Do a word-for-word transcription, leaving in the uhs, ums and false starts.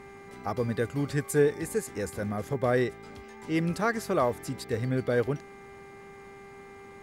Aber mit der Gluthitze ist es erst einmal vorbei. Im Tagesverlauf zieht der Himmel bei rund